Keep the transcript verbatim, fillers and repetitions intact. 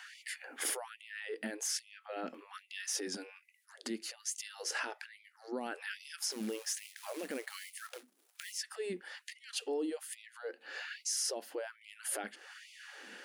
Friday and Silva Monday season. Ridiculous deals happening right now. You have some links there. I'm not going to go through it. Basically, pretty much all your favorite software manufacturers